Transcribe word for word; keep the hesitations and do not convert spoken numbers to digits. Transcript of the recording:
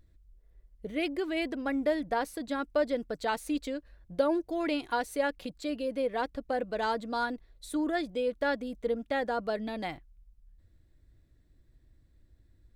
ऋग्वेद मंडल दस जां भजन पचासी च, द'ऊं घोड़ें आसेआ खिच्चे गेदे रथ पर बराजमान सूरज देवता दी त्रीमतै दा बर्णन ऐ।